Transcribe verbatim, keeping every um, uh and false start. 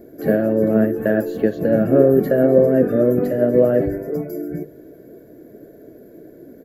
Hotel life, that's just a hotel life, hotel life.